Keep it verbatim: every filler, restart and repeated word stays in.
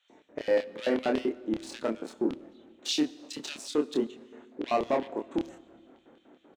uh, primary if secondary school. Teach teachers shortage, وأرقام كتب